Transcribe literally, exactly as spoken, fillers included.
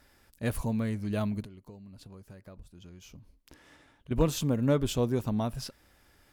Εύχομαι η δουλειά μου και το υλικό μου να σε βοηθάει κάπως στη ζωή σου. Λοιπόν, στο σημερινό επεισόδιο θα μάθεις